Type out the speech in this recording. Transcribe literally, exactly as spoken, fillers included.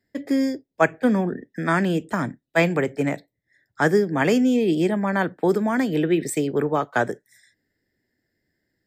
இதற்கு பட்டு நூல் நாணியைத்தான் பயன்படுத்தினர். அது மழைநீர் ஈரமானால் போதுமான இழுவை விசையை உருவாக்காது.